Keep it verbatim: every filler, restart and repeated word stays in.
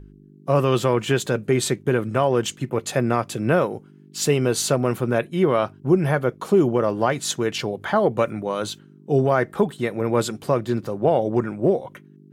Are those all just a basic bit of knowledge people tend not to know, same as someone from that era wouldn't have a clue what a light switch or power button was, or why Pokémon when it wasn't plugged into the wall wouldn't work.